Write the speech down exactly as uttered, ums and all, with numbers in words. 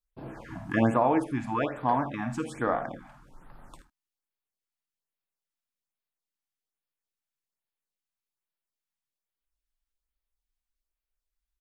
And as always, please like, comment, and subscribe.